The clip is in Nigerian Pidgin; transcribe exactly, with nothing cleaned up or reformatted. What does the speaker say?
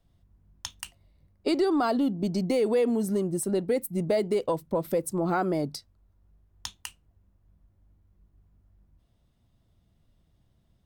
Eid-ul-Mawlud be the day wey Muslims dey celebrate the birthday of Prophet Muhammad.